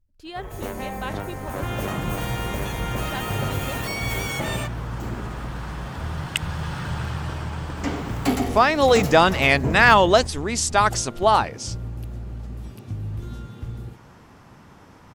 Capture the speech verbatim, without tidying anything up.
টিয়ার ফিল্মে বাষ্পীভবন Finally done, and now let's restock supplies.